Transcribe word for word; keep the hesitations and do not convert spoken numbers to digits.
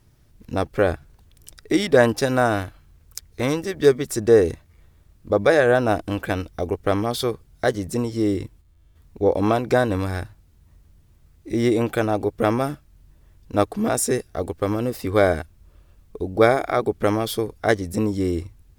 Na pra, eyi da nkyɛn a ɛndi bia bi te dɛ babayara na nkran agoprama so agye din yie wɔ ɔman Ghana mu ha. Eyi nkran agoprama na Kumase agoprama no fi hɔ a Ogua agoprama so agye din yie.